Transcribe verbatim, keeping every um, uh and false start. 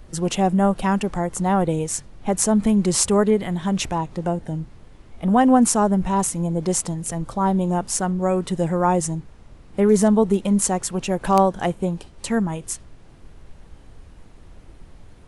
which have no counterparts nowadays, had something distorted and hunchbacked about them, and when one saw them passing in the distance and climbing up some road to the horizon, they resembled the insects which are called, I think, termites.